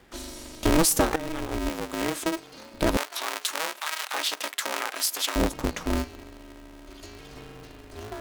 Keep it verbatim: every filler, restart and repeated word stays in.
Die Muster erinnern an Hieroglyphen, deren Kontur an architekturartistische Hochkultur.